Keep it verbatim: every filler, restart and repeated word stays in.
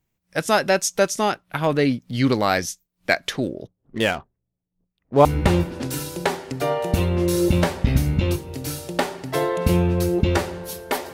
That's not that's that's not how they utilize that tool. Yeah. Well,